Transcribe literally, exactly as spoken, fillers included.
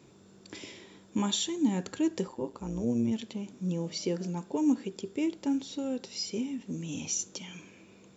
машины открытых окон умерли не у всех знакомых и теперь танцуют все вместе